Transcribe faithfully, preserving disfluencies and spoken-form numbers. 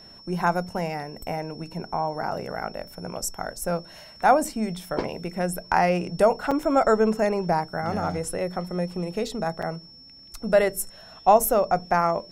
we have a plan and we can all rally around it for the most part. So that was huge for me because I don't come from an urban planning background, yeah. obviously. I come from a communication background. But it's also about